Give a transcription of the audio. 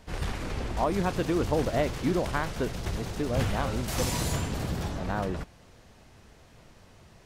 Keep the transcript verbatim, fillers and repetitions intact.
All you have to do is hold X. You don't have to. It's too late now. He's gonna, and now he's